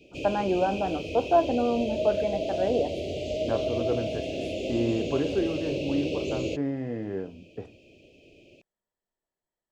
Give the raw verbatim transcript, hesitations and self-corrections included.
están ayudando a nosotros a tener un mejor bienestar de vida. Absolutamente. Y por eso yo creo que es muy importante